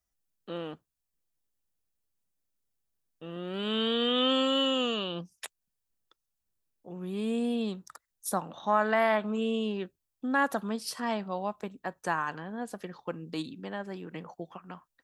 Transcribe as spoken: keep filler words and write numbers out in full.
อืมอืมอุ้ยสองข้อแรกนี่น่าจะไม่ใช่เพราะว่าเป็นอาจารย์นะน่าจะเป็นคนดีไม่น่าจะอยู่ในคุกหรอกเนาะ